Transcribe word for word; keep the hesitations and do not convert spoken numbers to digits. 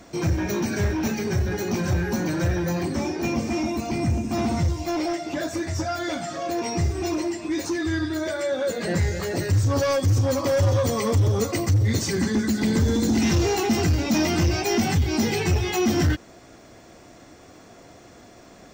Kesik çayım içilir mi? Soğuk soğuk içilir mi?